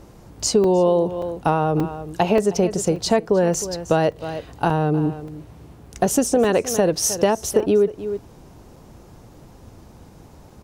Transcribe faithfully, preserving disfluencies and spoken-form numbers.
tool, um, I hesitate to say checklist, but um, a systematic set of steps that you would